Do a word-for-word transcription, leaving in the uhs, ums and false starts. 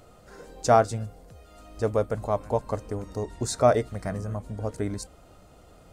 charging जब weapon को आप कॉक करते हो तो उसका एक मैकेनिज्म आपको बहुत रियलिस्टिक